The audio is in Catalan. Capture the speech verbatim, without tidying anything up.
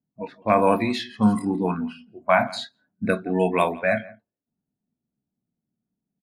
Els cladodis són rodons, opacs, de color blau-verd.